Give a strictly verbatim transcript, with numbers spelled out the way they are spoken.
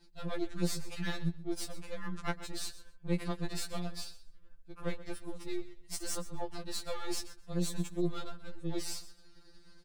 Now any person can, with some care and practice, make up a disguise. The great difficulty is to support that disguise by a suitable manner and voice.